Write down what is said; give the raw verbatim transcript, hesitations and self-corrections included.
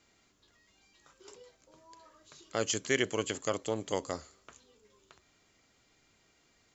а четыре против картон тока